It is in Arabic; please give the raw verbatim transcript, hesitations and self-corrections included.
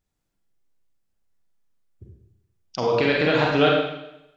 هو كده كده لحد دلوقتي.